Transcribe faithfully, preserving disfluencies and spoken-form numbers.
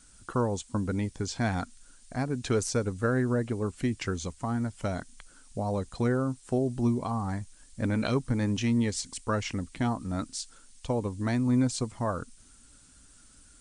curls from beneath his hat added to a set of very regular features a fine effect, while a clear, full blue eye and an open, ingenuous expression of countenance told of manliness of heart.